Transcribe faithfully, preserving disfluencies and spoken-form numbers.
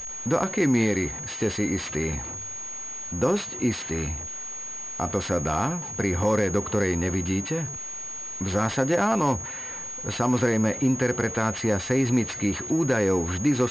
Do akej miery ste si istí? Dosť istí. A to sa dá pri hore, do ktorej nevidíte? V zásade áno. Samozrejme, interpretácia seizmických údajov vždy zo